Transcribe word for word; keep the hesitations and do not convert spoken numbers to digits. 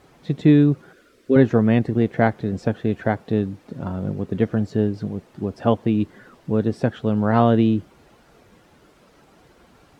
to, to what is romantically attracted and sexually attracted, um, and what the difference is, what, what's healthy, what is sexual immorality.